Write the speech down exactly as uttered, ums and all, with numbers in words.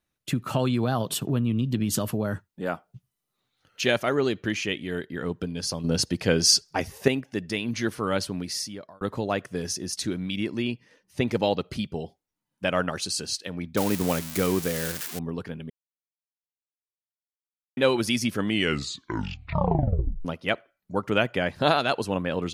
to call you out when you need to be self-aware. Yeah. Jeff, I really appreciate your your openness on this, because I think the danger for us when we see an article like this is to immediately think of all the people that are narcissists, and we don't even want to go there when we're looking into me. I know it was easy for me as, as I'm like, yep, worked with that guy. That was one of my elders.